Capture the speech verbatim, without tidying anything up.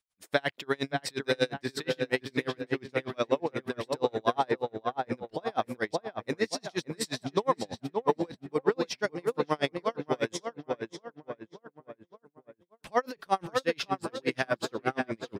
factor into factor the decision making there when they was talking about lower if they're still alive, alive in the playoff race. Playoff. And this is just this is normal. But what, what really struck me from Ryan Clark was, was, was, was, was part of the conversations that we have surrounding the